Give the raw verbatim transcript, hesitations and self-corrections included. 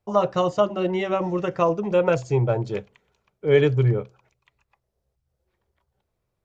Allah kalsan da niye ben burada kaldım demezsin bence. Öyle duruyor.